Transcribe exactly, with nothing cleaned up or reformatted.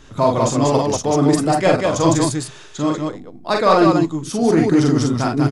Kaukalassa nolla plus kolme, mistä tämä kertoo? Se on siis se on aika lailla niin suuri kysymys